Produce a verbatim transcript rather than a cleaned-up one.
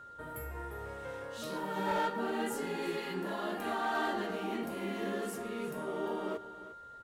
Shepherds in the Galilean hills behold.